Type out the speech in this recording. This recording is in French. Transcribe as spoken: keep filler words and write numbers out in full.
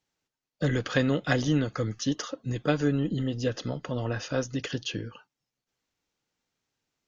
Le prénom Aline comme titre n'est pas venu immédiatement pendant la phase d'écriture.